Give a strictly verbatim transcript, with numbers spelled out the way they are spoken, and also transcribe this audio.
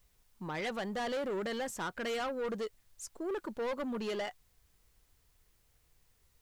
மழை வந்தாலே ரோடெல்லாம் சாக்கடையா ஓடுது. ஸ்கூலுக்கு போக முடியல.